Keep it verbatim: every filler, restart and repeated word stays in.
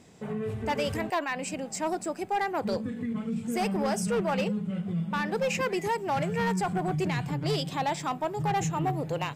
তাতে এখানকার মানুষের উৎসাহ চোখে পড়ার মতো। শেখ ওয়াসরুল বলে, পাণ্ডবেশ্বর বিধায়ক নরেন্দ্রনাথ চক্রবর্তী না থাকলে এই খেলা সম্পন্ন করা সম্ভব হতো না।